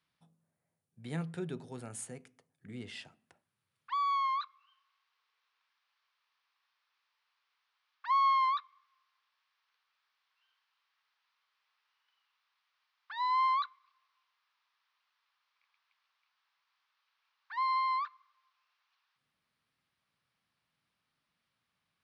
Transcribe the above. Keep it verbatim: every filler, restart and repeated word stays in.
Bien peu de gros insectes lui échappent.